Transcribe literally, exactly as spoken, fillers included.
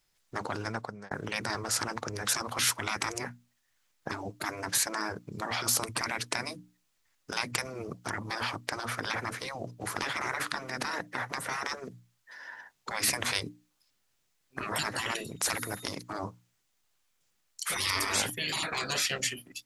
احنا كلنا كنا لقينا مثلا كنا نفسنا نخش كلية تانية، أو كان نفسنا نروح أصلا كارير تاني، لكن ربنا حطنا في اللي احنا فيه، و- وفي الآخر عرفنا إن ده احنا فعلا كويسين فيه، إن احنا فعلا سلكنا فيه اه. ف- اللي يمشي فيه ما يقدرش يمشي فيه.